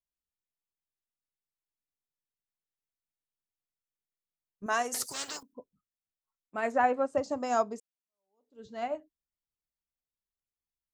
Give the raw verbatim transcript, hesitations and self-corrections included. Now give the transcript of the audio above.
Mas quando mas aí vocês também observam outros, né?